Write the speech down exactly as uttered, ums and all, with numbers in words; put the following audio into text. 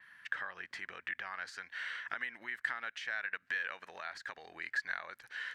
Carly Thibault Dudonis. And I mean, we've kind of chatted a bit over the last couple of weeks now. It,